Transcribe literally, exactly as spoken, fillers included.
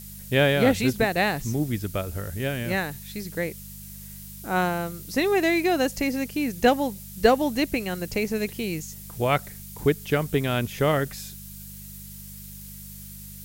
Yeah, yeah. Yeah, she's badass. Movies about her. Yeah, yeah. Yeah, she's great. Um, so anyway, there you go. That's Taste of the Keys. Double double dipping on the Taste of the Keys. Quack, quit jumping on sharks.